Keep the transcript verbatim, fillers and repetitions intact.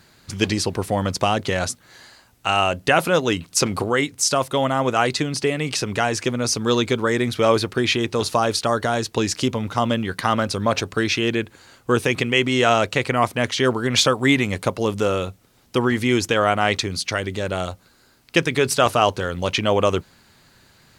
the Diesel Performance Podcast. Uh, definitely some great stuff going on with iTunes, Danny. Some guys giving us some really good ratings. We always appreciate those five-star guys. Please keep them coming. Your comments are much appreciated. We're thinking maybe uh, kicking off next year, we're going to start reading a couple of the the reviews there on iTunes, try to get uh, get the good stuff out there and let you know what other